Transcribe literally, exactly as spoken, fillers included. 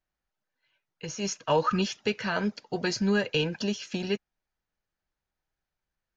Es ist auch nicht bekannt, ob es nur endlich viele